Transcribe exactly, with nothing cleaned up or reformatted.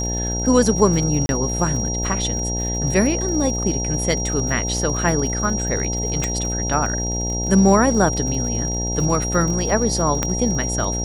who was a woman you know of violent passions, and very unlikely to consent to a match so highly contrary to the interest of her daughter. The more I loved Amelia, the more firmly I resolved within myself